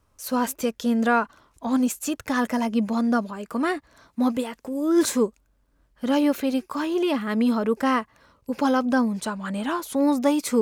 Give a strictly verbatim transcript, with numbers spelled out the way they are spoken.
स्वास्थ्य केन्द्र अनिश्चितकालका लागि बन्द भएकोमा म व्याकुल छु र यो फेरि कहिले हामीहरूका उपलब्ध हुन्छ भनेर सोच्दैछु।